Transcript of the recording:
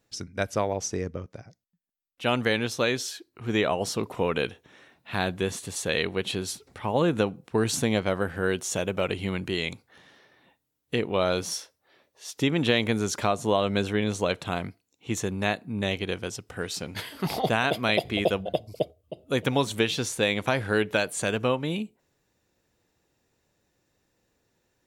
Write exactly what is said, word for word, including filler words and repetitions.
That's all I'll say about that. John Vanderslice, who they also quoted, had this to say, which is probably the worst thing I've ever heard said about a human being. It was, Stephen Jenkins has caused a lot of misery in his lifetime. He's a net negative as a person. That might be the like the most vicious thing. If I heard that said about me,